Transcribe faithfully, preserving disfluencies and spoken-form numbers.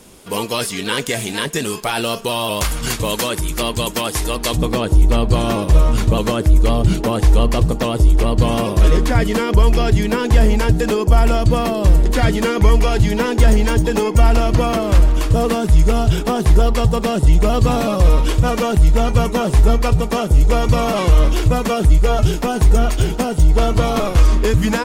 Bongos you not care hinante no palopo. Gogo go go go go go go go go go. Gogo go go go go go go go. They charge you now bongos you not care hinante no palopo. Charge you now bongos you not care hinante no palopo. Gogo go go go go go go go go. Gogo go go go go go go go go go. Gogo go go go go go go. If you